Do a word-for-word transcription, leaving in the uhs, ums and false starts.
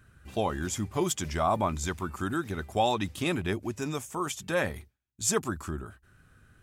Employers who post a job on ZipRecruiter get a quality candidate within the first day. ZipRecruiter,